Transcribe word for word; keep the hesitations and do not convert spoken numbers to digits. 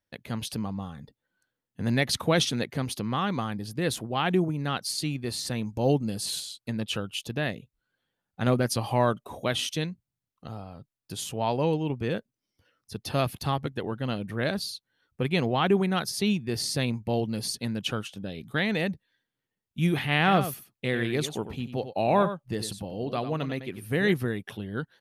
that comes to my mind. And the next question that comes to my mind is this: why do we not see this same boldness in the church today? I know that's a hard question uh, to swallow a little bit. It's a tough topic that we're going to address. But again, why do we not see this same boldness in the church today? Granted, you have areas where people are this bold. I want to make it very, very clear